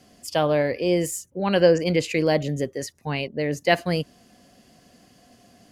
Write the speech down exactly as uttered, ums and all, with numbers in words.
Stellar is one of those industry legends at this point. There's definitely